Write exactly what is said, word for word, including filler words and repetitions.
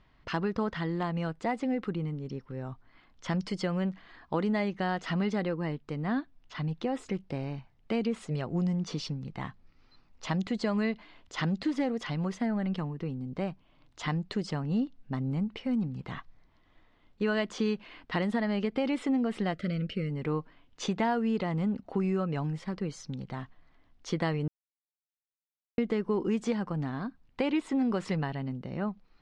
밥을 더 달라며 짜증을 부리는 일이고요. 잠투정은 어린아이가 잠을 자려고 할 때나 잠이 깨었을 때 떼를 쓰며 우는 짓입니다. 잠투정을 잠투세로 잘못 사용하는 경우도 있는데 잠투정이 맞는 표현입니다. 이와 같이 다른 사람에게 떼를 쓰는 것을 나타내는 표현으로 지다위라는 고유어 명사도 있습니다. 지다위는 대고 의지하거나 떼를 쓰는 것을 말하는데요.